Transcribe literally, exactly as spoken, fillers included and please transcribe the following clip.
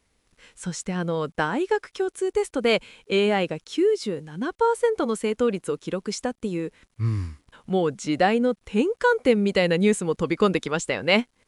そしてあの大学共通テストで エーアイ が きゅうじゅうななパーセント の正答率を記録したっていう、うん、もう時代の転換点みたいなニュースも飛び込んできましたよね。